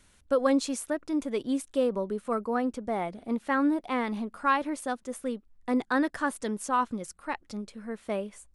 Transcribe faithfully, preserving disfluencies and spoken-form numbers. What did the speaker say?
But when she slipped into the east gable before going to bed and found that Anne had cried herself to sleep, an unaccustomed softness crept into her face.